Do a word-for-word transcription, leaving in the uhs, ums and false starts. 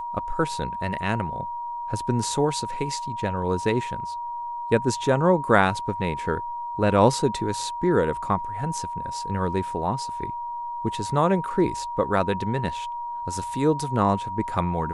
a person, an animal, has been the source of hasty generalizations, yet this general grasp of nature led also to a spirit of comprehensiveness in early philosophy, which has not increased but rather diminished as the fields of knowledge have become more